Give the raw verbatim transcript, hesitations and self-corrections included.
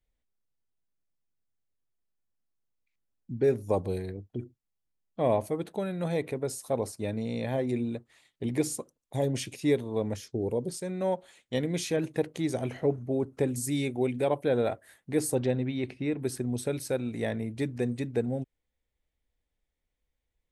بالضبط. اه، فبتكون انه هيك بس خلص، يعني هاي ال- القصة هاي مش كثير مشهورة، بس انه يعني مش التركيز على الحب والتلزيق والقرف، لا لا لا، قصة جانبية كثير، بس المسلسل يعني جدا جدا ممتع.